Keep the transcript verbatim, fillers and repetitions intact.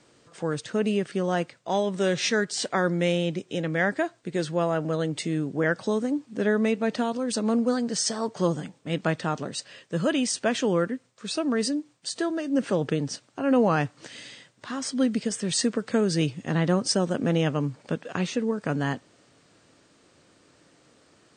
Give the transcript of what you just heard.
forest hoodie, if you like. All of the shirts are made in America because while I'm willing to wear clothing that are made by toddlers, I'm unwilling to sell clothing made by toddlers. The hoodie, special ordered, for some reason, still made in the Philippines. I don't know why. Possibly because they're super cozy and I don't sell that many of them, but I should work on that.